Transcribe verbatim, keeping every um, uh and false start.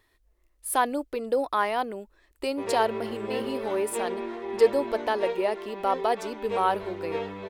ਸਾਨੂੰ ਪਿੰਡੋਂ ਆਇਆਂ ਨੂੰ ਤਿੰਨ ਚਾਰ ਮਹੀਨੇ ਹੀ ਹੋਏ ਸਨ, ਜਦੋਂ ਪਤਾ ਲੱਗਿਆ ਕੀ ਬਾਬਾ ਜੀ ਬਿਮਾਰ ਹੋ ਗਏ.